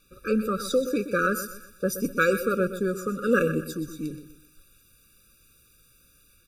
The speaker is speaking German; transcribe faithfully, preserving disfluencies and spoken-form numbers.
Einfach so viel Gas, dass die Beifahrertür von alleine zufiel.